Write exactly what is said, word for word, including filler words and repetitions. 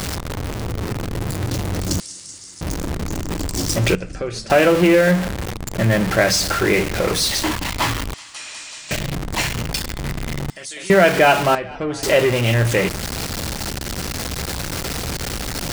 Enter the post title here, and then press Create Post. And so here I've got my post editing interface.